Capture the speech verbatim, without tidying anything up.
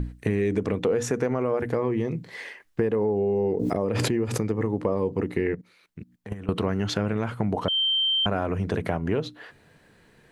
Eh, de pronto ese tema lo he abarcado bien, pero ahora estoy bastante preocupado porque el otro año se abren las convocatorias para los intercambios